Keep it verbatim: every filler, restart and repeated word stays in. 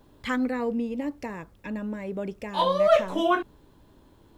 ทางเรามีหน้ากากอนามัยบริการนะคะคุณ